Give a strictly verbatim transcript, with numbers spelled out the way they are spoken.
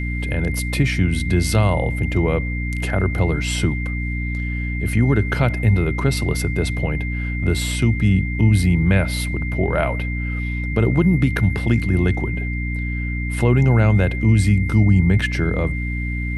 and its tissues dissolve into a caterpillar soup. If you were to cut into the chrysalis at this point, the soupy, oozy mess would pour out, but it wouldn't be completely liquid. Floating around that oozy, gooey mixture of